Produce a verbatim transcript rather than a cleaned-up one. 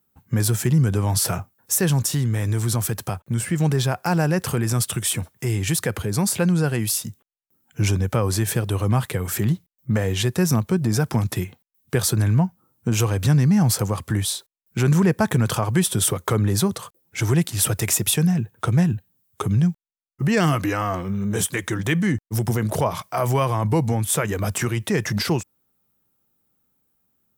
Mais Ophélie me devança. « C'est gentil, mais ne vous en faites pas. Nous suivons déjà à la lettre les instructions. Et jusqu'à présent, cela nous a réussi. » Je n'ai pas osé faire de remarques à Ophélie, mais j'étais un peu désappointé. Personnellement, j'aurais bien aimé en savoir plus. Je ne voulais pas que notre arbuste soit comme les autres. Je voulais qu'il soit exceptionnel, comme elle, comme nous. « Bien, bien, mais ce n'est que le début. Vous pouvez me croire, avoir un beau bonsaï à maturité est une chose. »